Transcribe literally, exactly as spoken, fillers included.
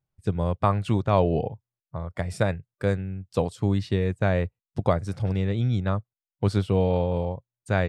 怎么帮助到我呃改善跟走出一些在不管是童年的阴影呢，或是说在